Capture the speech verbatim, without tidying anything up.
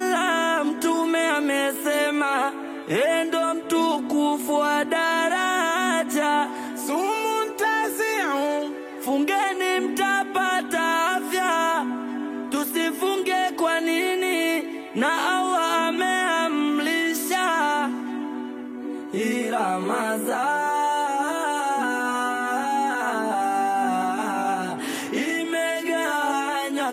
Mtume amesema endo mtukufu wa daraja, sumu mtaziu, fungeni mtapata afya. Tusifunge kwa nini? Na Allah ameamrisha. Hii Ramadhani